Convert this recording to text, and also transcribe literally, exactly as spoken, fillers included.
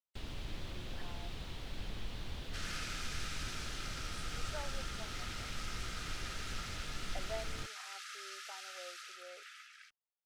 And then you have to find a way to get